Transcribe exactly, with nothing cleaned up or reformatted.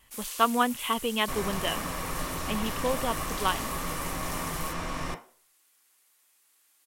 was someone tapping at the window, and he pulled up the blind.